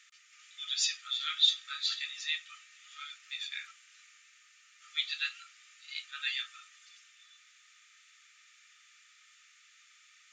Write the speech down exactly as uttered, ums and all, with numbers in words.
Beaucoup de ces puzzles sont industrialisés par le groupe B F R, Witeden et Hanayama.